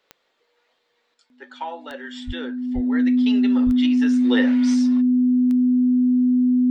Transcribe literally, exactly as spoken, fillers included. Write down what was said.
The call letters stood for where the kingdom of Jesus lives.